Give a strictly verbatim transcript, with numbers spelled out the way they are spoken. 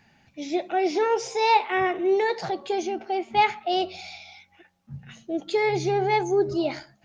J'en sais un autre que je préfère et que je vais vous dire.